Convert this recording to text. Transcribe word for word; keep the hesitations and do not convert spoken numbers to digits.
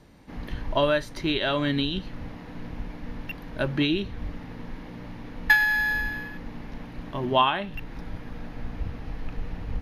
O S T O N E, a B, a Y,